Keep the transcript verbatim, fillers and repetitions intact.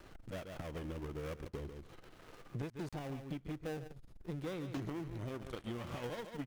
That's how they number their episodes. This is how we keep people engaged. Mm-hmm. You know, how else we